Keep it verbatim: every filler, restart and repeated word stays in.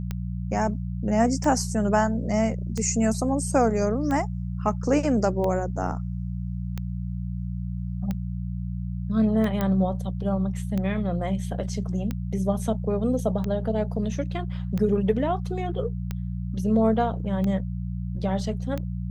Ya ne acitasyonu, ben ne düşünüyorsam onu söylüyorum ve haklıyım da bu arada. Anne yani muhatap bile olmak istemiyorum da neyse açıklayayım. Biz WhatsApp grubunda sabahlara kadar konuşurken görüldü bile atmıyordun. Bizim orada yani gerçekten